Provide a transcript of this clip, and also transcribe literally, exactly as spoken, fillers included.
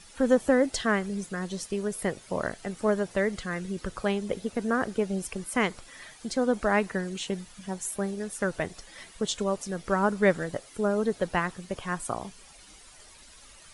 For the third time his majesty was sent for, and for the third time he proclaimed that he could not give his consent until the bridegroom should have slain a serpent, which dwelt in a broad river that flowed at the back of the castle.